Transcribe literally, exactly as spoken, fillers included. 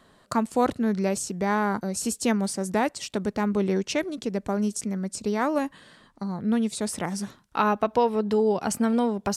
комфортную для себя систему создать, чтобы там были учебники, дополнительные материалы, но не все сразу. А по поводу основного